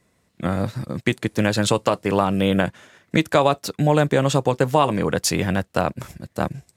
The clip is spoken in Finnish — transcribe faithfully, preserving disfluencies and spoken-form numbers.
pitkittyneeseen sotatilaan, niin mitkä ovat molempien osapuolten valmiudet siihen, että, että